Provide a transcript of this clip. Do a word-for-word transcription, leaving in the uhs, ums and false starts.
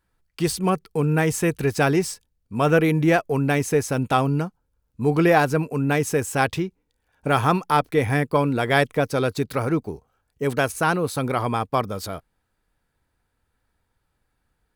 किस्मत उन्नाइस सय त्रिचालिस, मदर इन्डिया उन्नाइस सय सन्ताउन्न, मुगल ए आजम उन्नाइस सय साट्ठी र हम आपके हैं कौन लगायतका चलचित्रहरूको एउटा सानो सङ्ग्रहमा पर्दछ।